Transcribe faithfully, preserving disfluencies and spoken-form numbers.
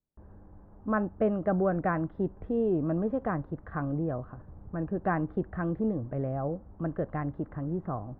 มันเป็นกระบวนการคิดที่มันไม่ใช่การคิดครั้งเดียวค่ะมันคือการคิดครั้งที่หนึ่งไปแล้วมันเกิดการคิดครั้งที่สอง